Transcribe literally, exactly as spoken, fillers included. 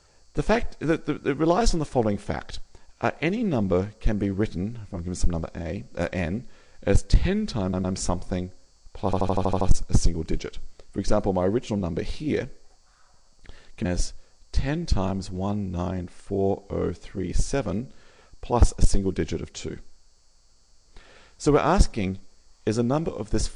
The fact that it relies on the following fact. Uh, any number can be written, if I'm given some number a, uh, n, as ten times something plus, plus, plus a single digit. For example, my original number here can as ten times one nine four zero three seven plus a single digit of two. So we're asking, is a number of this